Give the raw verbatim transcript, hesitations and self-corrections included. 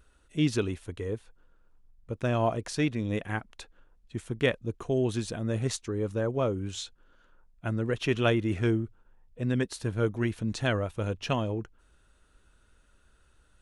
easily forgive, but they are exceedingly apt to forget the causes and the history of their woes, and the wretched lady who, in the midst of her grief and terror for her child,